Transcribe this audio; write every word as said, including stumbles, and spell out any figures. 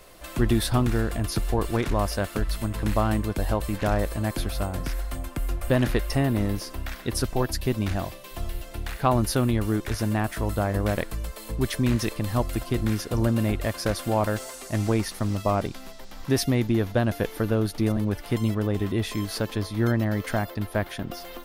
reduce hunger, and support weight loss efforts when combined with a healthy diet and exercise. Benefit ten is, it supports kidney health. Collinsonia root is a natural diuretic, which means it can help the kidneys eliminate excess water and waste from the body. This may be of benefit for those dealing with kidney-related issues such as urinary tract infections.